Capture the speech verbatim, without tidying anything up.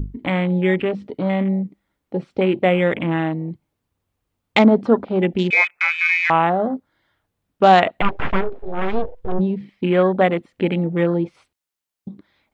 and you're just in the state that you're in, and it's okay to be there for a while, but at some point when you feel that it's getting really